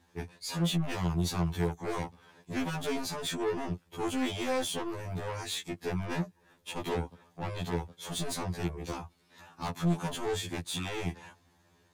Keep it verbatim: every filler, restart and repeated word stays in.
네, 삼십 년 이상 되었고요. 일반적인 상식으로는 도저히 이해할 수 없는 행동을 하시기 때문에 저도 언니도 소진 상태입니다. 아프니까 저러시겠지.